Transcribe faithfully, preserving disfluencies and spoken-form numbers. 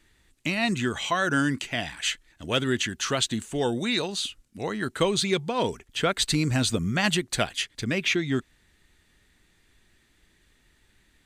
and your hard-earned cash. And whether it's your trusty four wheels or your cozy abode, Chuck's team has the magic touch to make sure you're